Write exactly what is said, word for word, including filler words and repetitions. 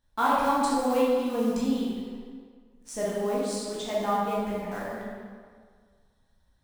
I come to awake you indeed, said a voice which had not yet been heard.